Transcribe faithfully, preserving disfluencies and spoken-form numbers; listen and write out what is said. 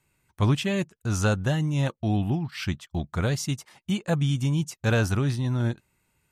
получает задание улучшить, украсить и объединить разрозненную